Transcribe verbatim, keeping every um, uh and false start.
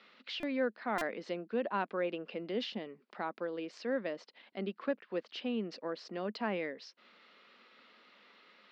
Make sure your car is in good operating condition, properly serviced, and equipped with chains or snow tires.